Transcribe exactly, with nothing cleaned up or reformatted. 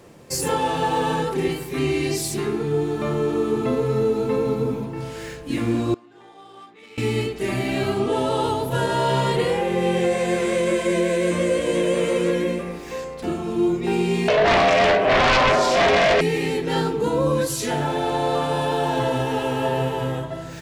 Sacrifício, e o nome teu louvarei. Tu me livraste da angústia.